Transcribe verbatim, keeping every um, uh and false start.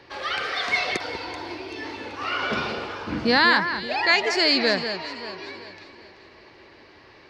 Ja, kijk eens even.